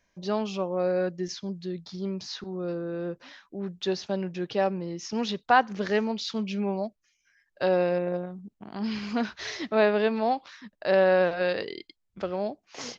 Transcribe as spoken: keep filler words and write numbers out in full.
Bien genre, heu, des sons de Gims ou heu, ou Jossman ou Joker, mais sinon j'ai pas d vraiment de son du moment. Heu, ouais vraiment, heu, vraiment.